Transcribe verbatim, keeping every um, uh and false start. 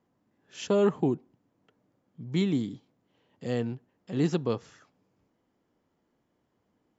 Sherwood Billy and Elizebeth